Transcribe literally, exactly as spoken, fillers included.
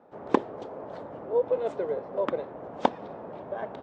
Open up the wrist. Open it. Back.